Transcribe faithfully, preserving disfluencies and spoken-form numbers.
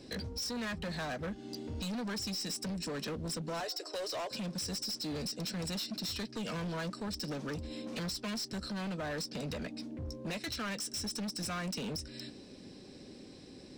Soon after, however, the University System of Georgia was obliged to close all campuses to students and transition to strictly online course delivery in response to the coronavirus pandemic. Mechatronics Systems design teams